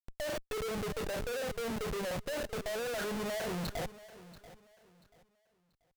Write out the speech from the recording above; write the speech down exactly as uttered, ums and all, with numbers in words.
identificació del punt de financer que poden eliminar